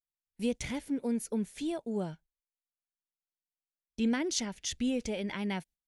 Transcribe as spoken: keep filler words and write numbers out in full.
Wir treffen uns um vier Uhr. Die Mannschaft spielte in einer